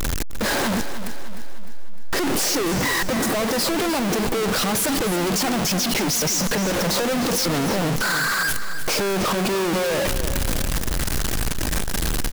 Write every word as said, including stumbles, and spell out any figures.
그치. 나도 소리만 듣고 갔을 때 우리 차랑 뒤집혀 있었어. 근데 더 소름 끼치는 건 그 거기 왜